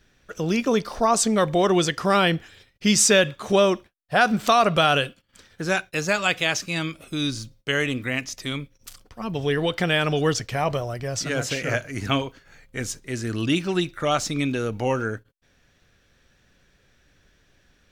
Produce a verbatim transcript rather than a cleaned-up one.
illegally crossing our border was a crime, he said, quote, hadn't thought about it. Is that is that like asking him who's buried in Grant's tomb? Probably, or what kind of animal wears a cowbell, I guess. I'm yeah, not sure. uh, you know, is is illegally crossing into the border